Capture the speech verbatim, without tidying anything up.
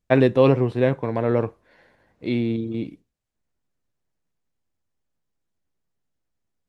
de todos los rurales con mal olor. Y